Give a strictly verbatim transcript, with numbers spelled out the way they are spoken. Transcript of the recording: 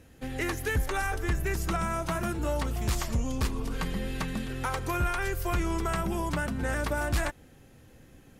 Is this love, is this love? I don't know if it's true. I go lie for you, my woman, never, never.